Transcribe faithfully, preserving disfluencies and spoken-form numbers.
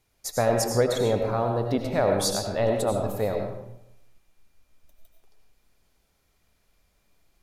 expands greatly upon the details at the end of the film.